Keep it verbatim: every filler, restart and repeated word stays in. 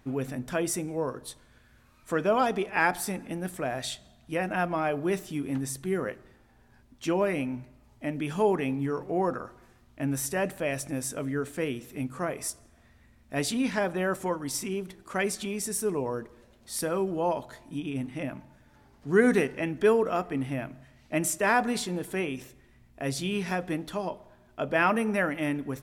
with enticing words. For though I be absent in the flesh, yet am I with you in the spirit, joying and beholding your order and the steadfastness of your faith in Christ. As ye have therefore received Christ Jesus the Lord, so walk ye in him, rooted and built up in him, and established in the faith, as ye have been taught, abounding therein with